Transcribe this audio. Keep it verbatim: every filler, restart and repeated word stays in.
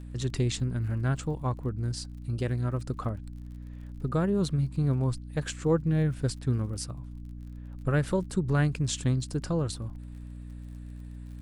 agitation and her natural awkwardness in getting out of the cart. Begario was making a most extraordinary festoon of herself, but I felt too blank and strange to tell her so.